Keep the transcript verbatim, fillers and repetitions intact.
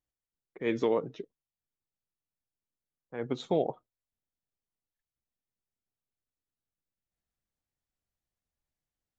可以做很久，还不错。